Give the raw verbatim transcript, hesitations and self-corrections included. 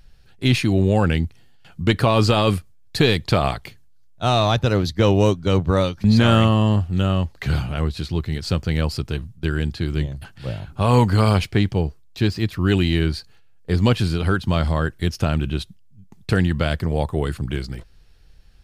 issue a warning because of TikTok. Oh, I thought it was go woke, go broke. Sorry. No, no. God, I was just looking at something else that they they're into. They, yeah, well. Oh gosh, people, just it really is. As much as it hurts my heart, it's time to just turn your back and walk away from Disney.